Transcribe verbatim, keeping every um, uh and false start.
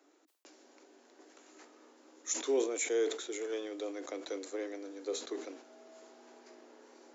что означает к сожалению данный контент временно недоступен